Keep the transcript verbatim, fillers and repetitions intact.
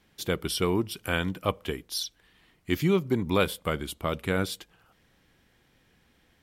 episodes and updates. If you have been blessed by this podcast,